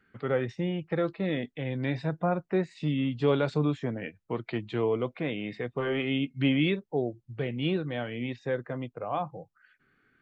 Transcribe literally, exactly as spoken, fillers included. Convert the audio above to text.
Pero ahí sí creo que en esa parte sí yo la solucioné, porque yo lo que hice fue vi- vivir o venirme a vivir cerca a mi trabajo.